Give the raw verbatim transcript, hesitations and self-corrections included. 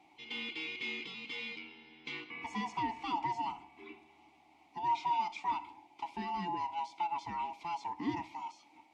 Sounds like fun, doesn't it? I'm gonna show you a trick. To find out whether your speakers are in phase or out of phase.